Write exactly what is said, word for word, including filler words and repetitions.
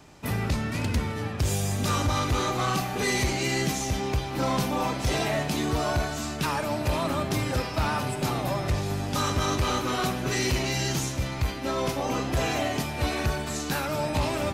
Mama, mama, please, no more candy words. I don't wanna be a pop star. Mama, mama, please, no more bad dance. I don't wanna